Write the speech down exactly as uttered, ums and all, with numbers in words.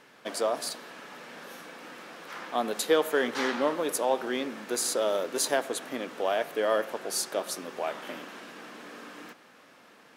Exhaust. On the tail fairing here, normally it's all green. This, uh, this half was painted black. There are a couple scuffs in the black paint.